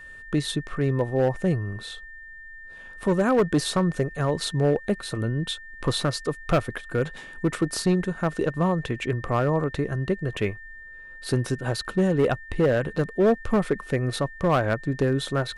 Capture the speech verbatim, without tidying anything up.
be supreme of all things. For there would be something else more excellent, possessed of perfect good, which would seem to have the advantage in priority and dignity, since it has clearly appeared that all perfect things are prior to those less